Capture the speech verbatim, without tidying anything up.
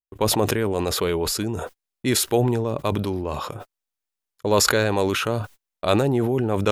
посмотрела на своего сына и вспомнила Абдуллаха. Лаская малыша, она невольно вдохнула